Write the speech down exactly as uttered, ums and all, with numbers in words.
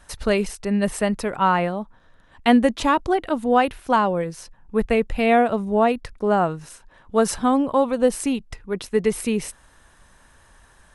placed in the center aisle, and the chaplet of white flowers, with a pair of white gloves, was hung over the seat which the deceased